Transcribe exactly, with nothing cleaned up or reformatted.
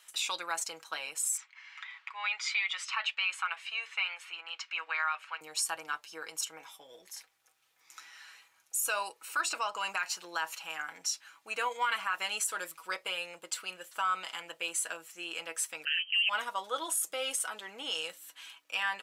the shoulder rest in place. Going to just touch base on a few things that you need to be aware of when you're setting up your instrument hold. So first of all, going back to the left hand, we don't want to have any sort of gripping between the thumb and the base of the index finger. We want to have a little space underneath, and